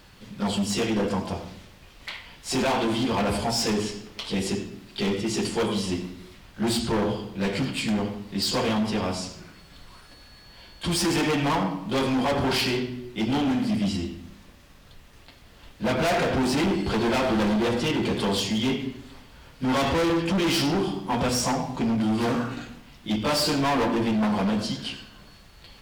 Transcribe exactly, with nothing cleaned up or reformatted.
dans une série d'attentats. C'est l'art de vivre à la française qui a, qui a été cette fois visé. Le sport, la culture, les soirées en terrasse. Tous ces événements doivent nous rapprocher et non nous diviser. La plaque apposée près de l'Arbre de la Liberté le quatorze juillet nous rappelle tous les jours, en passant, que nous devons, et pas seulement lors d'événements dramatiques,